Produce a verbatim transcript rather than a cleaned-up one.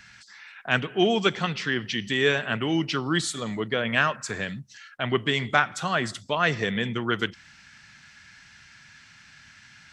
And all the country of Judea and all Jerusalem were going out to him and were being baptized by him in the river